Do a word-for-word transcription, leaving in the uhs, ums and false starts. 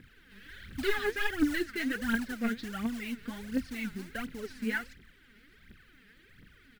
दो हज़ार उन्नीस के विधानसभा चुनाव में कांग्रेस ने हुड्डा को सियासी